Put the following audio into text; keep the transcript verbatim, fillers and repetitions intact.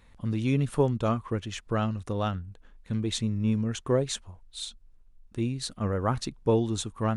On the uniform dark reddish brown of the land can be seen numerous grey spots. These are erratic boulders of granite